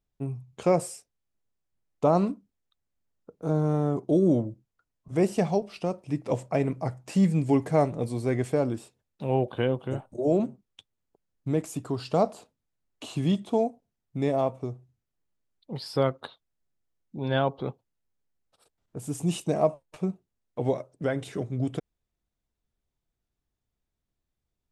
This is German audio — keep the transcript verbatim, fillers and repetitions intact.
Hm, krass. Dann, äh, oh, welche Hauptstadt liegt auf einem aktiven Vulkan, also sehr gefährlich? Okay, okay. Rom, Mexiko-Stadt, Quito, Neapel. Ich sag Neapel. Es ist nicht Neapel, aber wäre eigentlich auch ein guter